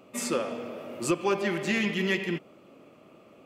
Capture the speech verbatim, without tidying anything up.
Заплатив деньги неким